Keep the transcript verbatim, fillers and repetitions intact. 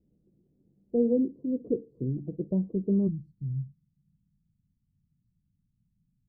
They went to the kitchen at the back of the monastery.